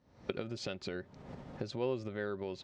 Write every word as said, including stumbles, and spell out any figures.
of the sensor, as well as the variables